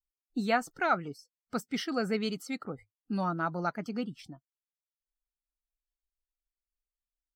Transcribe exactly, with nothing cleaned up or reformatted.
«Я справлюсь», — поспешила заверить свекровь, но она была категорична.